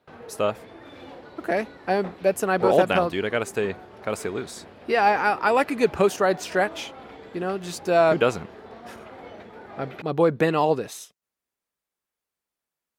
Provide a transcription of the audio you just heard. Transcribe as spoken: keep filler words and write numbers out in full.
stuff. Okay, I, Betts and I both We're old have now, dude. I gotta stay, gotta stay loose. Yeah, I, I, I like a good post-ride stretch. You know, just uh, who doesn't? My, my boy Ben Aldis.